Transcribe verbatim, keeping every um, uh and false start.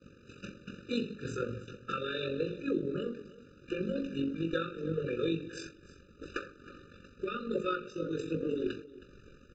x alla n più uno che moltiplica uno meno x. Quando faccio questo prodotto